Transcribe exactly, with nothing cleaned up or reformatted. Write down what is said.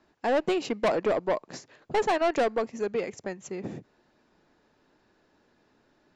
I don't think she bought a Dropbox cause I know Dropbox is a bit expensive